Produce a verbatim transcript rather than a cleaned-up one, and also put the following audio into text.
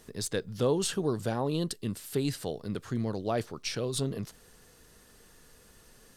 is that those who were valiant and faithful in the premortal life were chosen and